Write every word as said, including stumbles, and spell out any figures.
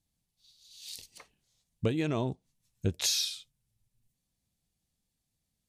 But, you know, it's